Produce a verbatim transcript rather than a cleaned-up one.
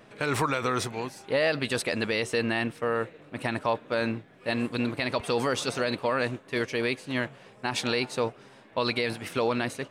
Helford Leather, I suppose. Yeah, it'll be just getting the base in then for McKenna Cup, and then when the McKenna Cup's over, it's just around the corner in two or three weeks in your National League, so all the games will be flowing nicely.